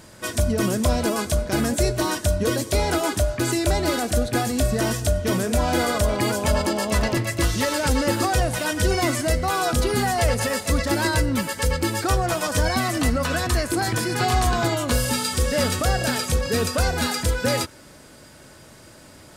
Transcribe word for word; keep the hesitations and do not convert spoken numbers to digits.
Yo me muero, Carmencita, yo te quiero. Si me niegas tus caricias, yo me muero. Y en las mejores cantinas de todo Chile se escucharán cómo lo gozarán los grandes éxitos de Parras, de Parras.